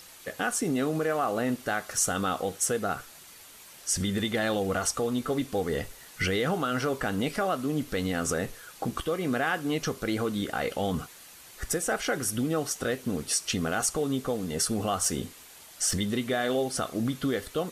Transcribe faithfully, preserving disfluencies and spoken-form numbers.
že asi neumrela len tak sama od seba. Svidrigailov Raskolníkovi povie, že jeho manželka nechala Duni peniaze, ku ktorým rád niečo prihodí aj on. Chce sa však s Duňou stretnúť, s čím Raskolníkov nesúhlasí. Svidrigailov sa ubytuje v tom